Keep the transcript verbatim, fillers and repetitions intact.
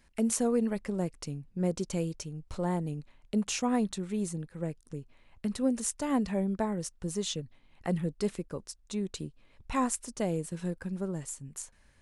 And so in recollecting, meditating, planning, and trying to reason correctly, and to understand her embarrassed position and her difficult duty, passed the days of her convalescence.